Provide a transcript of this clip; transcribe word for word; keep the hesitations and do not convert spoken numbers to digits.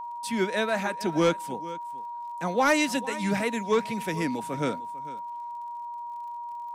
you have ever had to work for? And why is it that you hated working for him or for her?